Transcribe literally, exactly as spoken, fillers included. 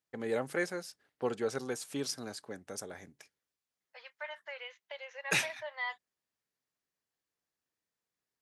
que me dieran fresas por yo hacerles fears en las cuentas a la gente. Oye, pero tú eres, tú eres una persona